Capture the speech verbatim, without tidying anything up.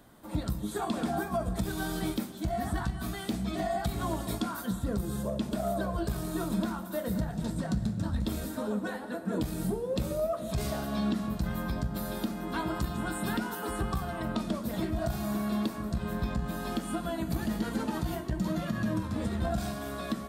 Show me the world, criminally, yes, I am in, yeah. You know what's fine and serious. Don't look too hard, better help yourself. Now I can't go red and blue. Woo, yeah. I'm a different sound with some money in my pocket. Keep up. So many pretty little women in the world. Keep up.